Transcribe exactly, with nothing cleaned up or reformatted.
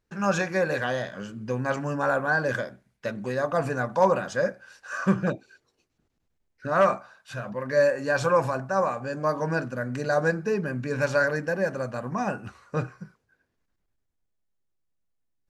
No sé qué, le dije, "Oye, de unas muy malas maneras, le dije, ten cuidado que al final cobras, ¿eh? Claro, o sea, porque ya solo faltaba, vengo a comer tranquilamente y me empiezas a gritar y a tratar mal.